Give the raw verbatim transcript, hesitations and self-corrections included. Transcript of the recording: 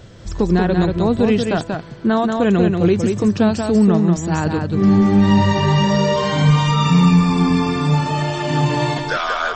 Narodnog pozorišta na otvorenom policijskom času u Novom Sadu.